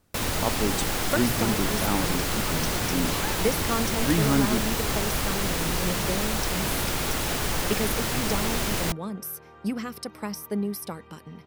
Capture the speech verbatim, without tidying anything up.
Upwards of three hundred thousand people stream. This content will allow you to play Skyrim in a very tense state. Because if you die even once, you have to press the new start button.